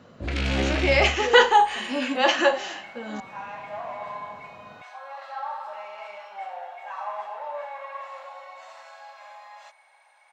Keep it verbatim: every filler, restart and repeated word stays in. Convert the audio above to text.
It's okay. Okay.